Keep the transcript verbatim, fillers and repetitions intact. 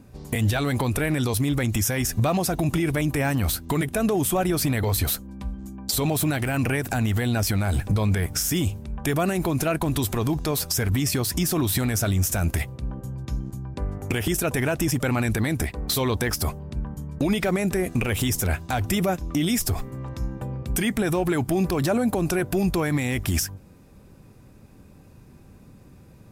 En Ya lo encontré en el dos mil veintiséis vamos a cumplir veinte años, conectando usuarios y negocios. Somos una gran red a nivel nacional, donde, sí, te van a encontrar con tus productos, servicios y soluciones al instante. Regístrate gratis y permanentemente, solo texto. Únicamente registra, activa y listo. doble u doble u doble u punto ya lo encontré punto m x